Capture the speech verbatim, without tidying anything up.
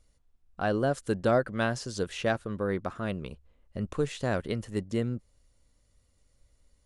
I left the dark masses of Shaphambury behind me and pushed out into the dim